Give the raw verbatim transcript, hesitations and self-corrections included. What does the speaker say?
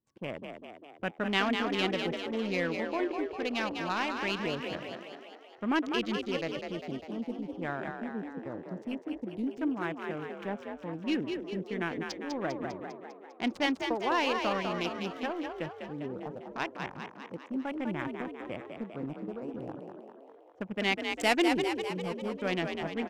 kid. But from now until the end of the school year, we're going to be putting out live radio shows. Vermont's Agency of Education came to D P R a few weeks ago to see if we could do some live shows just for you, since you're not in school right now. And since Fort Wye is already making shows just for you as a podcast, it seemed like a natural fit to bring it to the radio. So for the next seven weeks, we hope you'll join us every